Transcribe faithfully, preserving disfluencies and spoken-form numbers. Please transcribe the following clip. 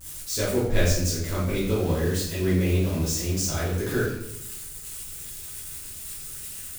Several peasants accompanied the lawyers and remained on the same side of the curtain.